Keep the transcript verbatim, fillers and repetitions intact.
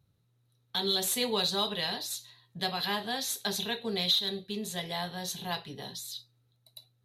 En les seues obres, de vegades es reconeixen pinzellades ràpides.